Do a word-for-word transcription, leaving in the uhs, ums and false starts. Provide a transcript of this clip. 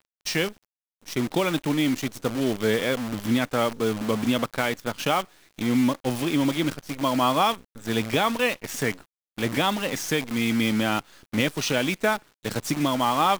חושב שעם כל הנתונים שהצטברו בבנייה בקיץ ועכשיו, אם הם מגיעים לחצי גמר מערב, זה לגמרי הישג. לגמרי הישג מאיפה שעלית לחצי גמר מערב,